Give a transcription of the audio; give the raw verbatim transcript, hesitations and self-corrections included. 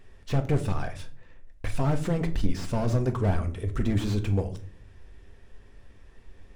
Chapter five. A five-franc piece falls on the ground and produces a tumult.